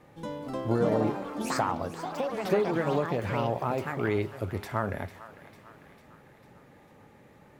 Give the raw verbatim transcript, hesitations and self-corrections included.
really solid. Today we're going to look at how I create a guitar neck.